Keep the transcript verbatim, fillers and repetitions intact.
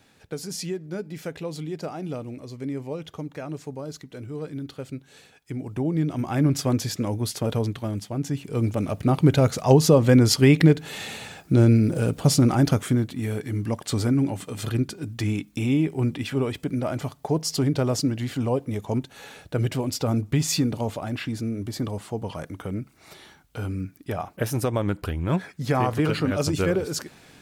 Das ist hier ne, die verklausulierte Einladung. Also wenn ihr wollt, kommt gerne vorbei. Es gibt ein HörerInnen-Treffen im Odonien am einundzwanzigsten August zweitausenddreiundzwanzig, irgendwann ab nachmittags, außer wenn es regnet. Einen äh, passenden Eintrag findet ihr im Blog zur Sendung auf vrind punkt de und ich würde euch bitten, da einfach kurz zu hinterlassen, mit wie vielen Leuten ihr kommt, damit wir uns da ein bisschen drauf einschießen, ein bisschen drauf vorbereiten können. Ähm, ja. Essen soll man mitbringen, ne? Ja, wäre schon. Also ich werde, es,